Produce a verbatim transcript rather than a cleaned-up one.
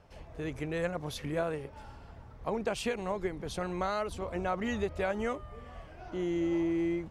desde que le den la posibilidad de, a un taller, ¿no?, que empezó en marzo, en abril de este año, y